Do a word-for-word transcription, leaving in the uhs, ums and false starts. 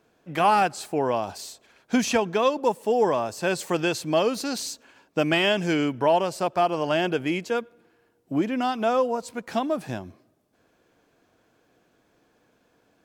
gods for us, who shall go before us. As for this Moses, the man who brought us up out of the land of Egypt, we do not know what's become of him."